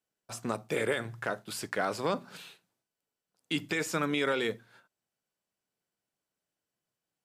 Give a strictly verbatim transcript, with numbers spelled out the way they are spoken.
на терен, както се казва, и те са намирали